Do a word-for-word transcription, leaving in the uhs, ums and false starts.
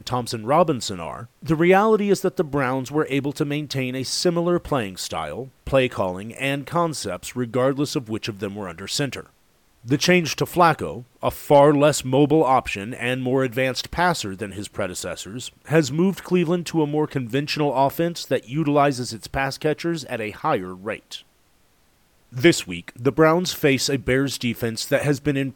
Thompson Robinson are, the reality is that the Browns were able to maintain a similar playing style, play calling, and concepts regardless of which of them were under center. The change to Flacco, a far less mobile option and more advanced passer than his predecessors, has moved Cleveland to a more conventional offense that utilizes its pass catchers at a higher rate. This week, the Browns face a Bears defense that has been in